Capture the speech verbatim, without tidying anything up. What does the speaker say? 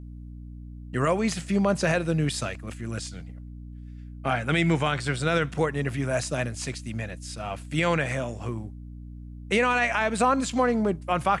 You're always a few months ahead of the news cycle if you're listening here. All right, let me move on because there was another important interview last night in sixty minutes. Uh, Fiona Hill, who, you know, I, I was on this morning with on Fox